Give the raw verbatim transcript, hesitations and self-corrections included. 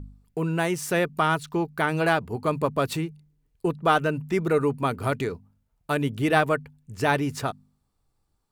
उन्नाइस सय पाँचको काङ्गडा भूकम्पपछि उत्पादन तीव्र रूपमा घट्यो अनि गिरावट जारी छ।